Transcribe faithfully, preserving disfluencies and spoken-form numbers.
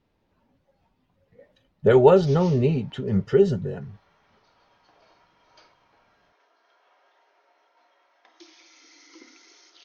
There was no need to imprison them.